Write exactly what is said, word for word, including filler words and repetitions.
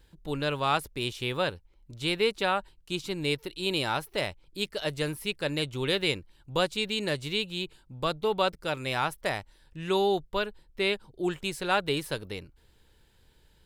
पुनर्वास पेशेवर, जेह्‌दे चा किश नेत्रहीनें आस्तै इक एजैंसी कन्नै जुड़े दे न, बची दी नज़री गी बद्धोबद्ध करने आस्तै लोऽ उप्पर ते उल्टी सलाह् देई सकदे न।